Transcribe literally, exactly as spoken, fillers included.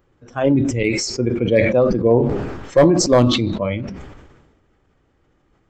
the time it takes for the projectile to go from its launching point